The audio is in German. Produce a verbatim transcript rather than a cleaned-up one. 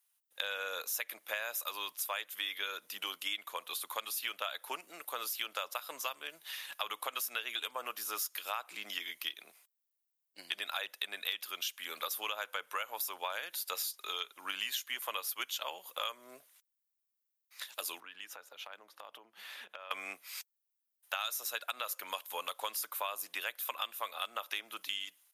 äh, Second Pass, also Zweitwege, die du gehen konntest. Du konntest hier und da erkunden, du konntest hier und da Sachen sammeln, aber du konntest in der Regel immer nur dieses Geradlinie gehen. Mhm. In den alt, in den älteren Spielen. Und das wurde halt bei Breath of the Wild, das äh, Release-Spiel von der Switch auch, ähm, also Release heißt Erscheinungsdatum, ähm, da ist das halt anders gemacht worden. Da konntest du quasi direkt von Anfang an, nachdem du die